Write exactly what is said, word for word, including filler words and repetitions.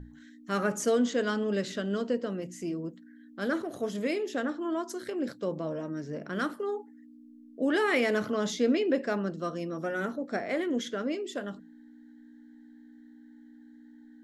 הרצון שלנו לשנות את המציאות, אנחנו חושבים שאנחנו לא צריכים לכתוב בעולם הזה. אנחנו, אולי אנחנו אשמים בכמה דברים, אבל אנחנו כאלה מושלמים שאנחנו